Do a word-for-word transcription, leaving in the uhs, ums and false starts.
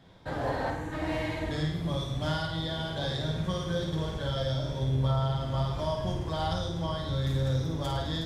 Kính mừng Maria đầy ơn phước, Đức Chúa Trời ở cùng bà, mà có phúc lạ hơn mọi người nữ, và